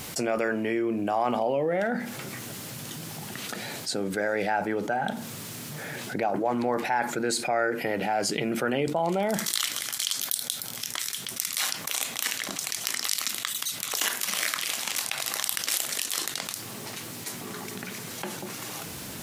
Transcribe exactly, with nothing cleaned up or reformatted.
It's another new non-holo rare. So very happy with that. I got one more pack for this part, and it has Infernape on there.